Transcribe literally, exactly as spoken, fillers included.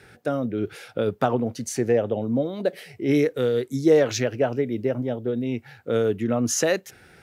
atteint de euh, parodontite sévère dans le monde. Et euh, hier, j'ai regardé les dernières données euh, du Lancet.